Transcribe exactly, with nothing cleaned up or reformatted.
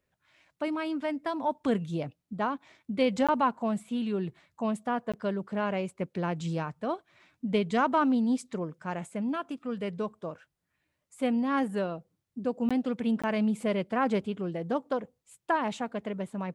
Păi mai inventăm o pârghie, da? Degeaba Consiliul constată că lucrarea este plagiată, degeaba ministrul care a semnat titlul de doctor semnează documentul prin care mi se retrage titlul de doctor, stai așa că trebuie să mai